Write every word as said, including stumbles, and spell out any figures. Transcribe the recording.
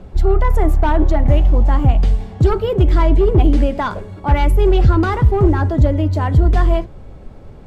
छोटा सा spark generate होता है जो कि दिखाई भी नहीं देता और ऐसे में हमारा फोन ना तो जल्दी चार्ज होता है